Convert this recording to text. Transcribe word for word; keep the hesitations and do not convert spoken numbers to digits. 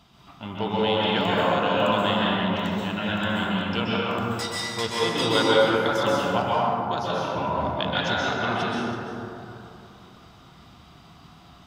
un poco meglio, non è, non è migliorata. Così dovrebbe essere qua, questo è appena c'è stato.